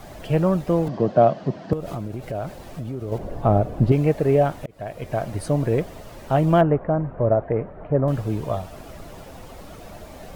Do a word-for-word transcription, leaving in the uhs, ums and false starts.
ᱠᱷᱮᱞᱳᱰ ᱫᱚ ᱜᱚᱴᱟ ᱩᱛᱛᱚᱨ ᱟᱢᱮᱨᱤᱠᱟ, ᱤᱭᱩᱨᱳᱯ ᱟᱨ ᱡᱮᱜᱮᱫ ᱨᱮᱭᱟᱜ ᱮᱴᱟᱜ ᱮᱴᱟᱜ ᱫᱤᱥᱚᱢ ᱨᱮ ᱟᱭᱢᱟ ᱞᱮᱠᱟᱱ ᱦᱚᱨᱟᱛᱮ ᱠᱷᱮᱞᱳᱰ ᱦᱩᱭᱩᱜᱼᱟ ᱾